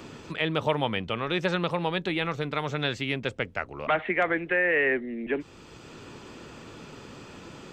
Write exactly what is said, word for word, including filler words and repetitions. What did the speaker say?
El mejor momento. Nos dices el mejor momento y ya nos centramos en el siguiente espectáculo. Básicamente, yo...